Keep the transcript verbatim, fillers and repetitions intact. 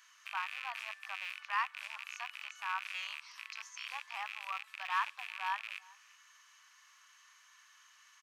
आने वाले upcoming track में हम सब के सामने जो सीरत है वो अब बरार परिवार में